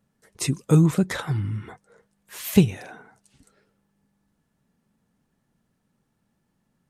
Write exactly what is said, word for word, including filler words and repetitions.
to overcome fear.